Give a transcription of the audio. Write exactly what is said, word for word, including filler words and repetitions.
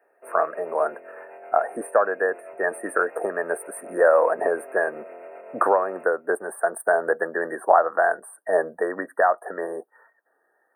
from England. Uh, he started it. Dan Caesar came in as the C E O and has been growing the business since then. They've been doing these live events, and they reached out to me